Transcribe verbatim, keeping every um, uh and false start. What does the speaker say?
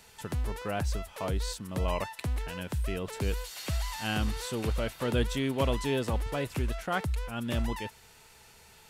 sort of progressive house melodic kind of feel to it. Um, so without further ado, what I'll do is I'll play through the track and then we'll get